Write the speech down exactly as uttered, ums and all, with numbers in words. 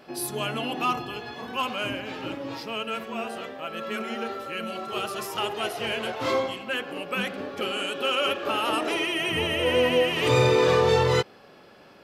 Sois lombarde, romaine, je ne vois pas les périls, piémontoise, savoisienne, il n'est bon bec que de Paris.